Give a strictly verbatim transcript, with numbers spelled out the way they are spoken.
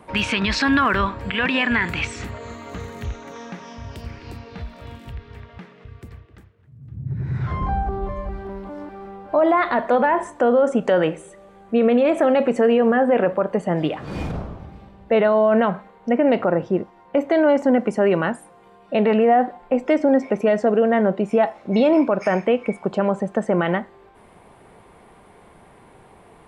Diseño sonoro, Gloria Hernández. Hola a todas, todos y todes. Bienvenidos a un episodio más de Reporte Sandía. Pero no, déjenme corregir. Este no es un episodio más. En realidad, este es un especial sobre una noticia bien importante que escuchamos esta semana.